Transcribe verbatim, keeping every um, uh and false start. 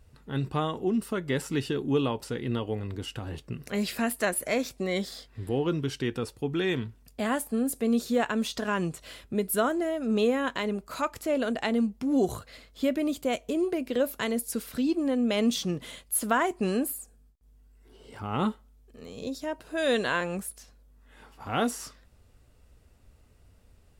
ein paar unvergessliche Urlaubserinnerungen gestalten. Ich fass das echt nicht. Worin besteht das Problem? Erstens bin ich hier am Strand mit Sonne, Meer, einem Cocktail und einem Buch. Hier bin ich der Inbegriff eines zufriedenen Menschen. Zweitens... Ja? Ich habe Höhenangst. Was?